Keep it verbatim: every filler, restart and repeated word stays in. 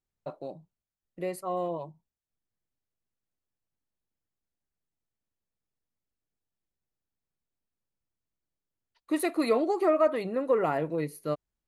하고. 그래서 글쎄 그 연구 결과도 있는 걸로 알고 있어.